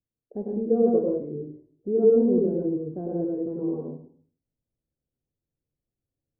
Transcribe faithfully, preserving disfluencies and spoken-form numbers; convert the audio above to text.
پس بیدار باشید، زیرا نمی‌دانید سرور شما